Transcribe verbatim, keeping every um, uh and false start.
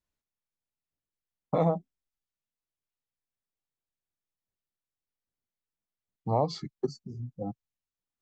Aham. Nossa, que esquisito.